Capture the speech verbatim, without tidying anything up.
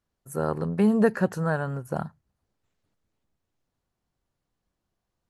Alın. Beni de katın aranıza.